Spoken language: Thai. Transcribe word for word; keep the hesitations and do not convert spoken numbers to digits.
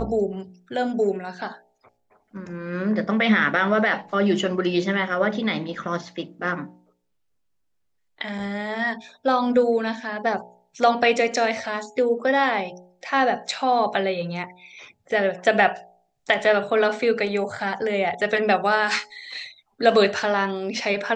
บูมเริ่มบูมแล้วค่ะอืมเดี๋ยวต้องไปหาบ้างว่าแบบพออยู่ชลบุรีใช่ไหมคะว่าที่ไหนมี CrossFit บ้างอ่าลองดูนะคะแบบลองไปจอยจอยคลาสดูก็ได้ถ้าแบบชอบอะไรอย่างเงี้ยจะจะแบบแต่จะแบบคนละฟิลกับโยคะเลยอ่ะจะเป็นแบบว่าระเบิดพลังใช้พ